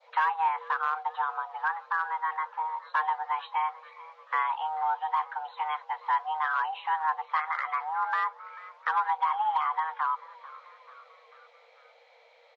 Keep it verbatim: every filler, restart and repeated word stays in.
جای سهام به جاماندگان سهامدار سال گذشته این موضوع در کمیسیون اقتصادی نهایی شد و به صحنه علنی اومد، اما به دلیل عدم توافق